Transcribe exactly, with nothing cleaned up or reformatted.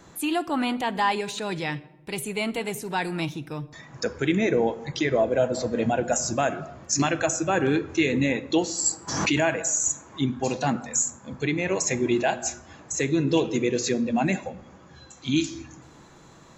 Sí lo comenta Dai Oshoya, presidente de Subaru México. Primero quiero hablar sobre marca Subaru. Marca Subaru tiene dos pilares importantes. Primero, seguridad. Segundo, diversión de manejo. Y